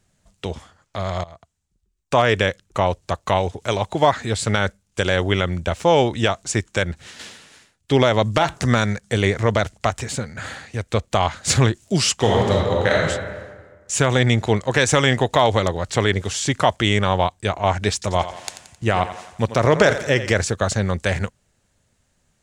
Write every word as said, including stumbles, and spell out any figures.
ää, taide kautta kauhuelokuva, jossa näyttelee Willem Dafoe ja sitten tuleva Batman eli Robert Pattinson. Ja tota, se oli uskomaton kokemus. Se oli niin kuin, okei okay, se oli niin kuin kauhuelokuva, se oli niin kuin sikapiinava ja ahdistava. Ja, mutta Robert Eggers, joka sen on tehnyt,